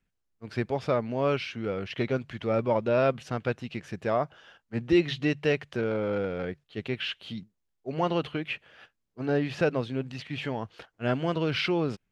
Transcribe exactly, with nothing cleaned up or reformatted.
Donc c'est pour ça, moi je suis, euh, je suis quelqu'un de plutôt abordable, sympathique, et cetera. Mais dès que je détecte euh, qu'il y a quelque chose qui, au moindre truc, on a eu ça dans une autre discussion, hein, à la moindre chose.